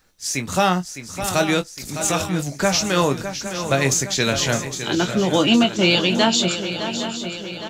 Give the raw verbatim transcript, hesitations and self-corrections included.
שמחה צריכה להיות מצרך מבוקש מאוד בעסק של השם. אנחנו רואים את הירידה של